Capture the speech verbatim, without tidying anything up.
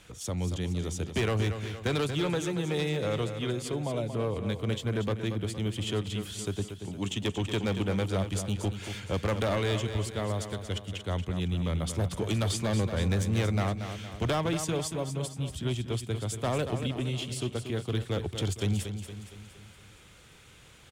samozřejmě zase pyrohy. Ten rozdíl mezi nimi, rozdíly jsou malé, do nekonečné debaty, kdo s nimi přišel dřív, se teď určitě pouštět nebudeme v zápisníku. Pravda ale je, že polská láska k saštičkám plněným na sladko i na slano, ta je nezměrná. Podávají se o slavnostních příležitostech a stále oblíbenější jsou taky jako rychlé občerstvení.